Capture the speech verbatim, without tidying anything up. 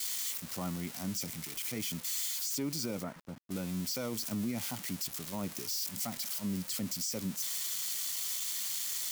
in primary and secondary education still deserve access to learning themselves, and we are happy to provide this. In fact, on the twenty-seventh